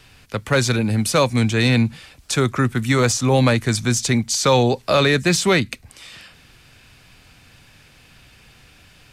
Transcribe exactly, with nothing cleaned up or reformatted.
The president himself, Moon Jae-in, to a group of U S lawmakers visiting Seoul earlier this week.